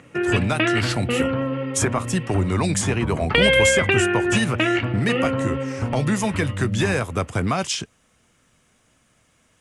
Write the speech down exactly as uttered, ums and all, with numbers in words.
Nat le champion. C'est parti pour une longue série de rencontres, certes sportives, mais pas que. En buvant quelques bières d'après-match,